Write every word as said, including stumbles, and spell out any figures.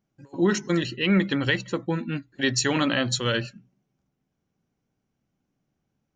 Er war ursprünglich eng mit dem Recht verbunden, Petitionen einzureichen.